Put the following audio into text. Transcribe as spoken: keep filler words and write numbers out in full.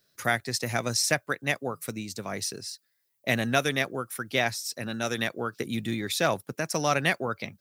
practice to have a separate network for these devices and another network for guests and another network that you do yourself. But that's a lot of networking.